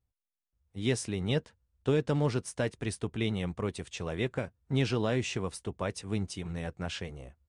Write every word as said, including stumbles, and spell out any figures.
Если нет, то это может стать преступлением против человека, не желающего вступать в интимные отношения.